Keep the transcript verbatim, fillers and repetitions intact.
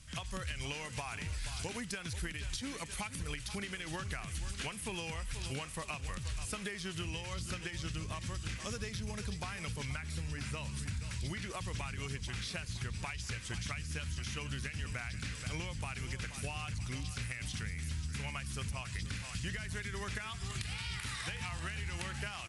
upper and lower body. What we've done is created two approximately twenty minute workouts, one for lower, one for upper. Some days you'll do lower, some days you'll do upper, other days you want to combine them for maximum results. When we do upper body, we'll hit your chest, your biceps, your triceps, your shoulders, and your back. And lower body, we'll get the quads, glutes, and hamstrings. So why am I still talking? You guys ready to work out? They are ready to work out.